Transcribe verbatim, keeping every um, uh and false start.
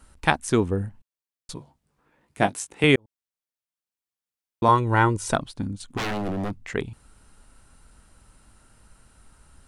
cat silver, cat's tail, long round substance growing in a nut tree.